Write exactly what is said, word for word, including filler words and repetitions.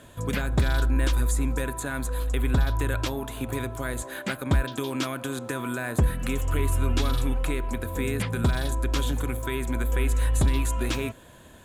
Without God, I'd never have seen better times. Every life that I owed, he paid the price. Like a matador, now I do the devil lives. Give praise to the one who kept me. The fears, the lies, depression couldn't faze me. The face, snakes, the hate.